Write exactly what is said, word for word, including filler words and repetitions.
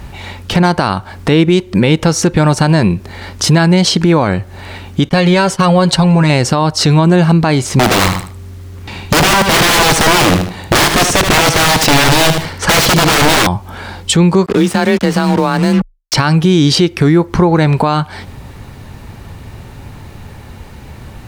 캐나다 데이빗 메이터스 변호사는 지난해 십이월 이탈리아 상원 청문회에서 증언을 한 바 있습니다. 이번 변호사는 메이터스 변호사의 증언이 사실이라며 중국 의사를 대상으로 하는 장기 이식 교육 프로그램과